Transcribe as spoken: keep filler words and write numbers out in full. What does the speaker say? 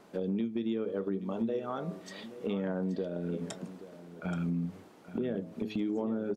a new video every Monday on, and uh, um, yeah, if you want to